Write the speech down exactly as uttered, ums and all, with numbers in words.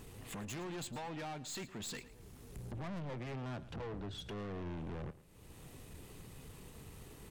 for Julius Bolyag's secrecy. Why have you not told this story yet?